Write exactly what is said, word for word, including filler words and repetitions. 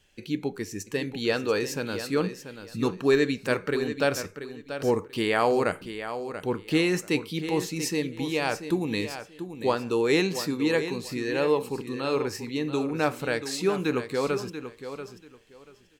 equipo que se está enviando a esa nación no puede evitar preguntarse, ¿por qué ahora? ¿Por qué este equipo sí se envía a Túnez cuando él se hubiera considerado afortunado recibiendo una fracción de lo que ahora se está?